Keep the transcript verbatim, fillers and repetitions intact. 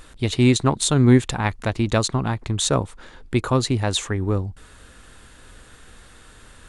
Yet he is not so moved to act that he does not act himself, because he has free will.